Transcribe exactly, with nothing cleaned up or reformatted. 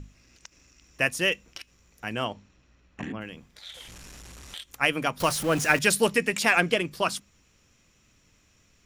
That's it. I know. I'm learning. I even got plus ones. I just looked at the chat. I'm getting plus